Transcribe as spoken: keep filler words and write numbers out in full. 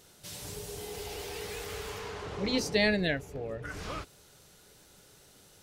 What are you standing there for?